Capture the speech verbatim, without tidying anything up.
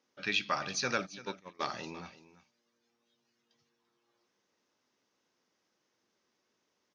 partecipare sia dal vivo che online.